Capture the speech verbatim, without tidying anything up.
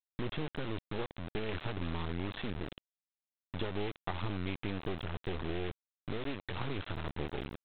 مجھے کل اس وقت بے حد مایوسی ہوئی جب ایک اہم میٹنگ کو جاتے ہوئے میری گاڑی خراب ہو گئی۔